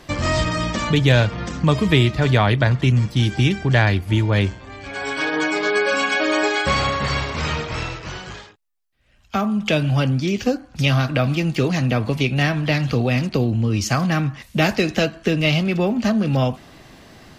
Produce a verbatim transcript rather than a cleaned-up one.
Bây giờ, mời quý vị theo dõi bản tin chi tiết của đài vê o a. Ông Trần Huỳnh Di Thức, nhà hoạt động dân chủ hàng đầu của Việt Nam đang thụ án tù mười sáu năm, đã tuyệt thực từ ngày hai mươi bốn tháng mười một.